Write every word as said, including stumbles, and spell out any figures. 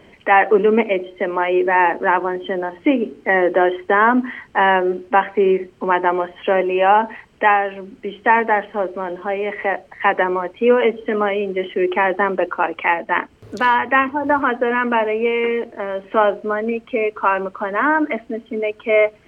در علوم اجتماعی و روانشناسی داشتم، وقتی اومدم استرالیا در بیشتر در سازمان‌های خدماتی و اجتماعی اینجا شروع کردم به کار کردن و در حال حاضرم برای سازمانی که کار میکنم اسمش اینه که